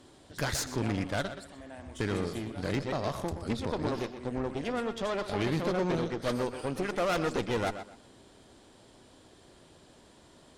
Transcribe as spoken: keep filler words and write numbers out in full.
casco militar, pero de ahí para abajo... Eso como lo, que, como lo que llevan los chavales... ¿Habéis visto como que cuando con cierta edad no te queda?